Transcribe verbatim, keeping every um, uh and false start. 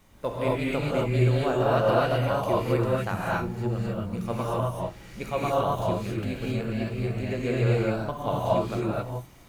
ตกดินตกดินไม่รู้อ่ะแต่ว่าแต่ว่าเราเห็นคิวคิวสามสามคือมันมีเขามาขอมีเขามาขอคิวคิวที่คนนี้คนนี้ที่เยอะๆๆมาขอคิวแบบ